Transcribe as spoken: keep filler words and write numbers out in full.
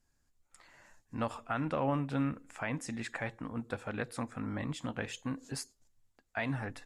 Noch andauernden Feindseligkeiten und der Verletzung von Menschenrechten ist Einhalt